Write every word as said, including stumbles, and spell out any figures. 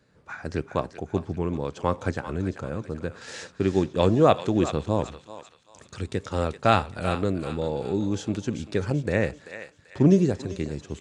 봐야 될 것 같고 그 부분은 뭐 정확하지 않으니까요. 그런데 그리고 연휴 앞두고 있어서 그렇게 강할까라는 뭐 의구심도 좀 있긴 한데 분위기 자체는 굉장히 좋습니다.